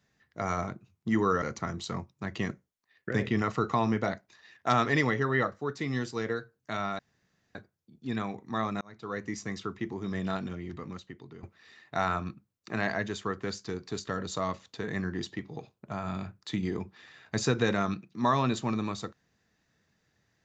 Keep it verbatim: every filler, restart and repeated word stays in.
uh, you were at a time. So I can't Great. thank you enough for calling me back. Um, anyway, here we are, fourteen years later. Uh, you know, Marlon, I like to write these things for people who may not know you, but most people do. Um, and I, I just wrote this to, to start us off, to introduce people uh, to you. I said that um, Marlon is one of the most